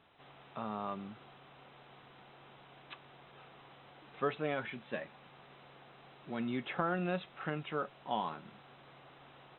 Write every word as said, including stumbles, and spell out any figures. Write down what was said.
Um, first thing I should say, when you turn this printer on,